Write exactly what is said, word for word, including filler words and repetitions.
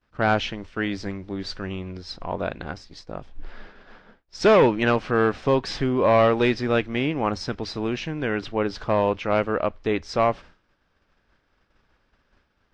crashing, freezing, blue screens, all that nasty stuff. So, you know, for folks who are lazy like me and want a simple solution, there is what is called driver update software.